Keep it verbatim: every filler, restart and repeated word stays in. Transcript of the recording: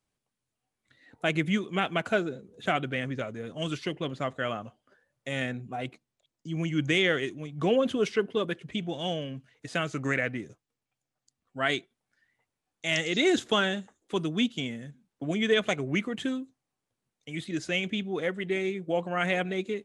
Like if you, my, my cousin, shout out to Bam, he's out there, owns a strip club in South Carolina. And like you, when you're there, it, when going to a strip club that your people own, it sounds a great idea, right? And it is fun for the weekend, but when you're there for like a week or two, and you see the same people every day walking around half naked,